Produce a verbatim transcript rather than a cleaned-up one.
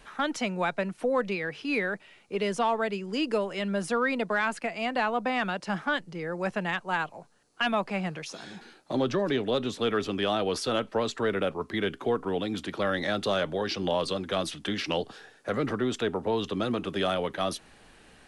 hunting weapon for deer here. It is already legal in Missouri, Nebraska, and Alabama to hunt deer with an atlatl. I'm O K Henderson. A majority of legislators in the Iowa Senate, frustrated at repeated court rulings declaring anti-abortion laws unconstitutional, have introduced a proposed amendment to the Iowa Constitution